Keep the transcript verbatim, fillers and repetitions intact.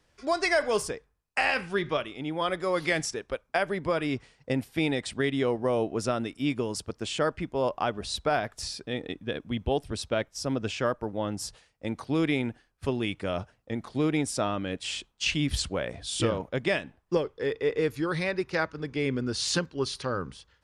One thing I will say, everybody, and you want to go against it, but everybody in Phoenix, Radio Row, was on the Eagles. But the sharp people I respect, that we both respect, some of the sharper ones, including Felica, including Samich, Chiefs way. So, yeah. again. Look, if you're handicapping the game in the simplest terms,